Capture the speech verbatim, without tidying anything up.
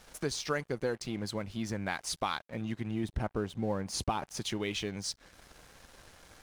the strength of their team is when he's in that spot, and you can use Peppers more in spot situations.